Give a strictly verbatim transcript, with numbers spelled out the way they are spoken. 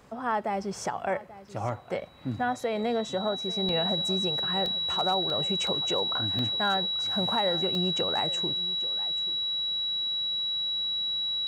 的话大概是小二，小二对、嗯，那所以那个时候其实女儿很机警，赶快跑到五楼去求救嘛。嗯、那很快的就一一九来处理。